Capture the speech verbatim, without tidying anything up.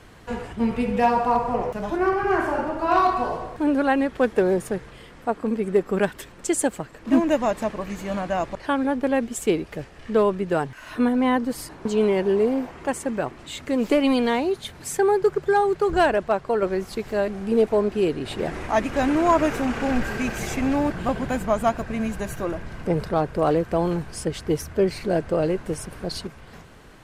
Un pic de apă acolo. Să pună mâna să aducă apă. Îmi duc la nepotul meu să fac un pic de curat. Ce să fac? De unde v-ați aprovizionat de apă? Am luat de la biserică, două bidoane. Mama mi-a adus ginerele ca să beau. Și când termin aici, să mă duc la autogară pe acolo, că zice că vine pompierii și ea. Adică nu aveți un punct fix și nu vă puteți baza că primiți destulă? Pentru la toaletă, unul să-și te speli și la toaletă să faci și